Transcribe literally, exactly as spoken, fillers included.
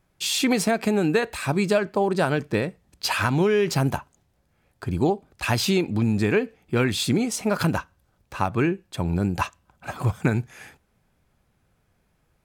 심히 생각했는데 답이 잘 떠오르지 않을 때 잠을 잔다. 그리고 다시 문제를 열심히 생각한다. 답을 적는다. 라고 하는